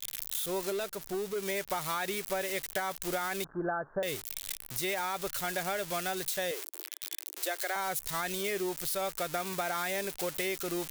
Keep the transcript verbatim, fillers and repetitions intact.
सोगलक पूब में पहाड़ी पर एकटा पुरान किला छै जे आब खंडहर बनल छै, जकरा स्थानीय रूप सँ कदम्बारायण कोटेक रूप